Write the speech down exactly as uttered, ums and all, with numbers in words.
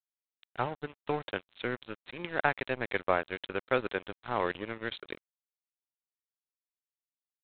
Alvin Thornton serves as Senior Academic Advisor to the President of Howard University.